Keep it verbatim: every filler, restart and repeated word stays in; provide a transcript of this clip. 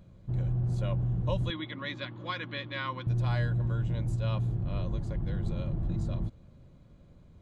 Good. So hopefully we can raise that quite a bit now with the tire conversion and stuff. Uh, looks like there's a police officer.